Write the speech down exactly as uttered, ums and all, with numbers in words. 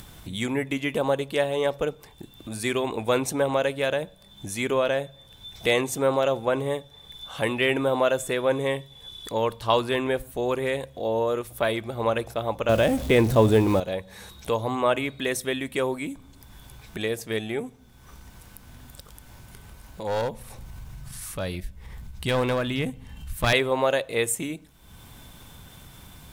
Unit digit हमारी क्या है यहाँ पर, ज़ीरो वंस में हमारा क्या आ रहा है, ज़ीरो आ रहा है, टेंस में हमारा वन है, हंड्रेड में हमारा सेवन है, और थाउजेंड में फोर है, और फाइव में हमारा कहाँ पर आ रहा है, टेन थाउजेंड में आ रहा है। तो हमारी प्लेस वैल्यू क्या होगी, प्लेस वैल्यू ऑफ फाइव क्या होने वाली है, फाइव हमारा ऐसी